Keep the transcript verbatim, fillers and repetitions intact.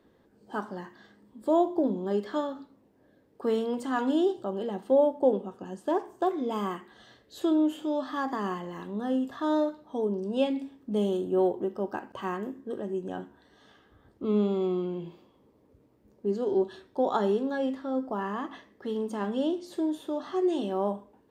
hoặc là vô cùng ngây thơ. 굉장히 có nghĩa là vô cùng hoặc là rất rất là. 순수하다 là ngây thơ, hồn nhiên. 네요 đối câu cảm thán. Ví dụ là gì nhỉ? Uhm, ví dụ cô ấy ngây thơ quá. 굉장히 순수하네요.